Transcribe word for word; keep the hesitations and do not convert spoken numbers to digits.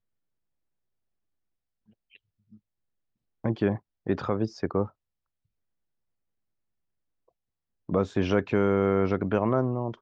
Ok. Et Travis, c'est quoi? Bah, c'est Jacques, euh, Jacques Berman, non?